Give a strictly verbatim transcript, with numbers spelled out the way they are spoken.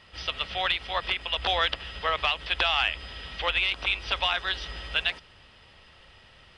Of the forty-four people aboard were about to die. For the eighteen survivors, the next